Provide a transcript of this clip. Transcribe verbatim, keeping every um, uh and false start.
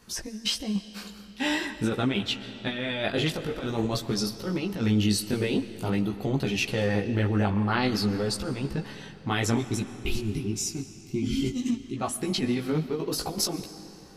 Isso que a gente tem. Exatamente. É, a gente está preparando algumas coisas do Tormenta, além disso também, além do conto, a gente quer mergulhar mais no universo Tormenta, mas é uma coisa bem densa, tem, tem bastante livro, os contos são muito